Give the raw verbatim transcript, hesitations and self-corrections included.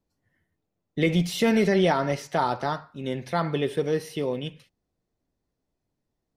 L'edizione italiana è stata, in entrambe le sue versioni,